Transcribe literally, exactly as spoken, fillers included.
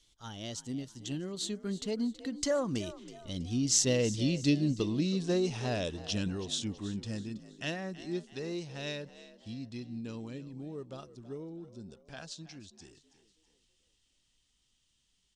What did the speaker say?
I asked him if the general superintendent could tell me, and he said he didn't believe they had a general superintendent, and if they had, he didn't know any more about the road than the passengers did.